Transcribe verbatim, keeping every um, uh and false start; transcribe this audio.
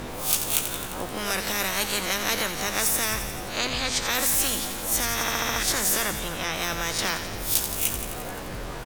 Hukumar kare haƙƙin ɗan adam ta ƙasa N H R C ta cin zarafin 'ya'ya mata.